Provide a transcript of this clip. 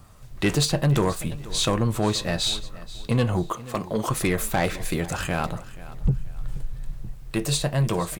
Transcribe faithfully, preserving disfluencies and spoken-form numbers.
Dit is de Endorphi Solemn Voice S in een hoek van ongeveer vijfenveertig graden. Dit is de Endorphi